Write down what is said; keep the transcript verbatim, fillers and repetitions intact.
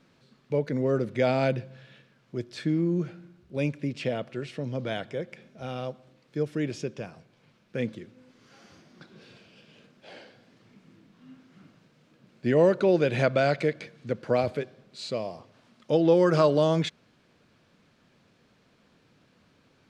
Spoken word of God with two lengthy chapters from Habakkuk. Uh, feel free to sit down. Thank you. The oracle that Habakkuk the prophet saw. O Lord, how long